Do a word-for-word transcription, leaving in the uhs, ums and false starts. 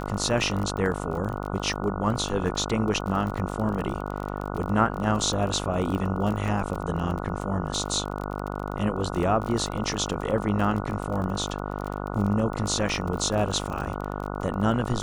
Concessions, therefore, which would once have extinguished nonconformity, would not now satisfy even one half of the nonconformists. And it was the obvious interest of every nonconformist, whom no concession would satisfy, that none of his